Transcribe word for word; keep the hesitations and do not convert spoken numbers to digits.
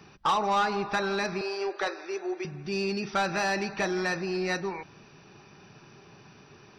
أرأيت الذي يكذب بالدين فذلك الذي يدع